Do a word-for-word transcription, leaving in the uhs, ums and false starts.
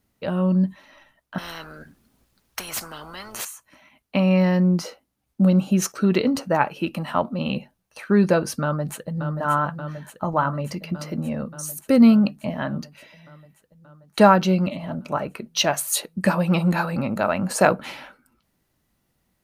own um, these moments. And when he's clued into that, he can help me through those moments and moments not and moments, allow moments, me to continue moments, spinning moments, and moments, moments, dodging and like just going and going and going. So